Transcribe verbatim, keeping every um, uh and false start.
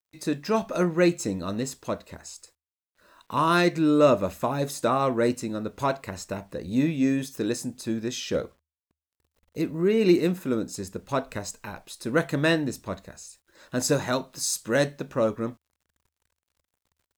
to drop a rating on this podcast. I'd love a five-star rating on the podcast app that you use to listen to this show. It really influences the podcast apps to recommend this podcast and so help to spread the program.